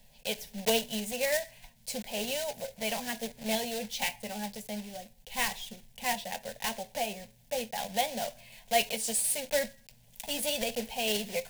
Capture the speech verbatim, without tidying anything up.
it's way easier to pay you. They don't have to mail you a check. They don't have to send you, like, cash, Cash App or Apple Pay or PayPal, Venmo. Like, it's just super easy. They can pay via